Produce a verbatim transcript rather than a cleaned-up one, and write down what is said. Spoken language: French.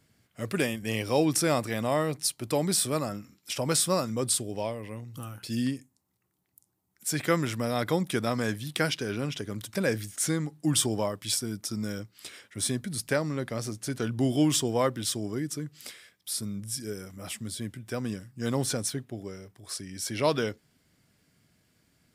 un peu dans, dans les rôles, tu sais, entraîneur, tu peux tomber souvent dans le... Je tombais souvent dans le mode sauveur, genre. Ouais. Puis, tu sais, comme je me rends compte que dans ma vie, quand j'étais jeune, j'étais comme tout le temps la victime ou le sauveur. Puis, c'est une... Je me souviens plus du terme, là, quand ça... Tu sais, t'as le bourreau, le sauveur, puis le sauvé, tu sais. C'est une... Euh, je me souviens plus du terme, mais il y a, il y a un nom scientifique pour, euh, pour ces, ces genres de...